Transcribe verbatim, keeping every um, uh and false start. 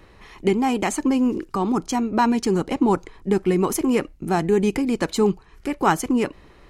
Đến nay đã xác minh có một trăm ba mươi trường hợp ép một được lấy mẫu xét nghiệm và đưa đi cách ly tập trung. Kết quả xét nghiệm